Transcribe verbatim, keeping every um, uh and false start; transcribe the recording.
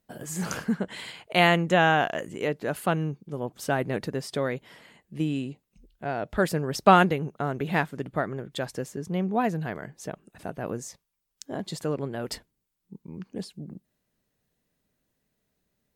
And uh, a fun little side note to this story, the uh, person responding on behalf of the Department of Justice is named Weisenheimer. So I thought that was uh, just a little note. Just